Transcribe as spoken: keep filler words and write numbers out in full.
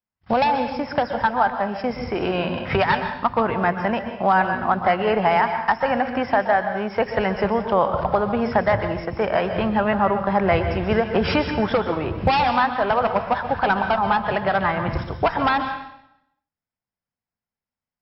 والله heshiiskaas waxaan u arkaa heshiis fiican marka hor imaadsanay waan waan taageerayaa asaga naftiisa hadaad His Excellency Ruto qodobihiisa hadaad dhageysatay I think habeen hore uu ka hadlayay T V-da heshiisku uu soo dhaweeyay waayo maanta labada qof wax ku kala maqan oo maanta la garanayo ma jirto wax maanta